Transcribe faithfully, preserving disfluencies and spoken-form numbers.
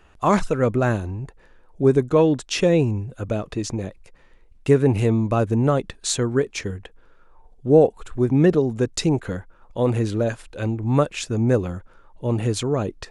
Arthur à Bland, with a gold chain about his neck, given him by the knight Sir Richard, walked with Middle the tinker on his left and Much the miller on his right.